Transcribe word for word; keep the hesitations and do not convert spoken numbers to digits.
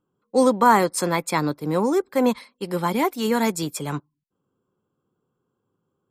улыбаются натянутыми улыбками и говорят ее родителям: